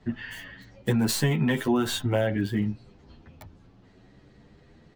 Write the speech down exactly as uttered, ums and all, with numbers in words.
in the Saint Nicholas magazine.